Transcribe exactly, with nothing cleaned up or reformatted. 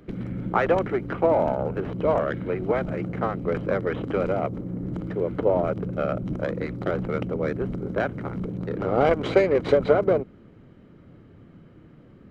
I don't recall historically when a Congress ever stood up to applaud uh, a, a president the way this that Congress did. No, I haven't seen it since I've been...